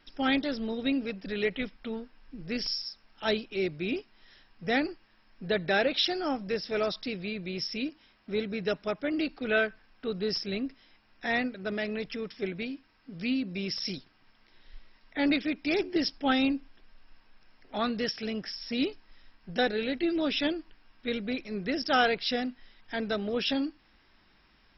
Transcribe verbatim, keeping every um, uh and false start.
this point is moving with relative to this I A B, then the direction of this velocity V B C will be the perpendicular to this link, and the magnitude will be V B C. And if we take this point on this link C, the relative motion will be in this direction, and the motion